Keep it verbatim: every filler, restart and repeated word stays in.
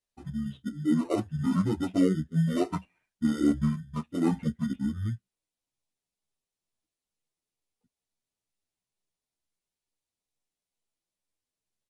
الارتجالينا ده سببه كل واحد بيختار عيلته كده، فاهمني؟